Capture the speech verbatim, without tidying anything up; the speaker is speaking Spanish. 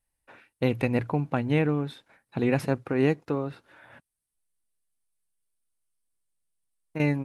eh, tener compañeros, salir a hacer proyectos. En,